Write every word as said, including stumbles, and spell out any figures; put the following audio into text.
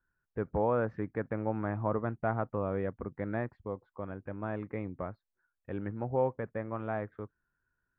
te puedo decir que tengo mejor ventaja todavía porque en Xbox con el tema del Game Pass, el mismo juego que tengo en la Xbox